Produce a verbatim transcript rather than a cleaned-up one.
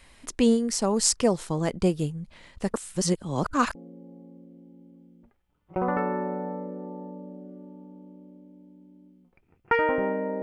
It's being so skillful at digging the physical cock.